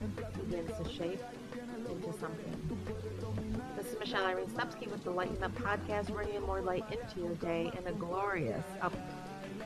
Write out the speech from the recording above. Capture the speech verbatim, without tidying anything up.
begins to shape into something. This is Michelle Irene Stupski with the Lighten Up Podcast, bringing more light into your day and a glorious, up